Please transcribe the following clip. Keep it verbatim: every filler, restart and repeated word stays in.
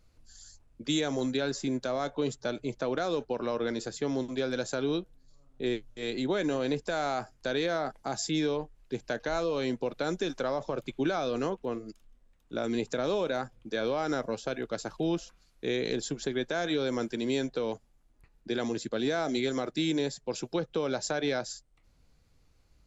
Día Mundial Sin Tabaco instaurado por la Organización Mundial de la Salud. Eh, eh, y bueno, en esta tarea ha sido destacado e importante el trabajo articulado, ¿no?, con la administradora de aduana, Rosario Casajús, eh, el subsecretario de Mantenimiento de la Municipalidad, Miguel Martínez, por supuesto las áreas